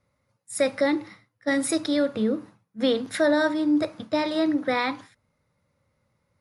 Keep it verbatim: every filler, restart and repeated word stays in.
Second consecutive win following the Italian Grand